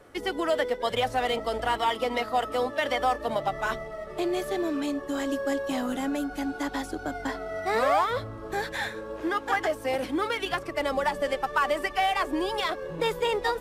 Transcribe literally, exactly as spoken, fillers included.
Estoy seguro de que podrías haber encontrado a alguien mejor que un perdedor como papá. En ese momento, al igual que ahora, me encantaba su papá. ¿Ah? No puede ser. No me digas que te enamoraste de papá desde que eras niña. Desde entonces